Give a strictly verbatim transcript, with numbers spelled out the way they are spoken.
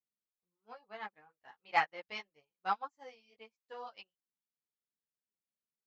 Muy buena pregunta. Mira, depende. Vamos a dividir esto en